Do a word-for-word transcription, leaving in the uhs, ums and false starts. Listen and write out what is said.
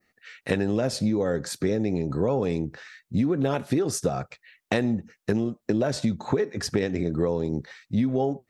And unless you are expanding and growing, you would not feel stuck. And, and unless you quit expanding and growing, you won't